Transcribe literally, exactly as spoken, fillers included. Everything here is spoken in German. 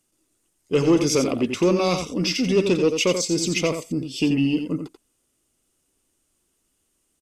Er holte sein Abitur nach und studierte Wirtschaftswissenschaften, Chemie und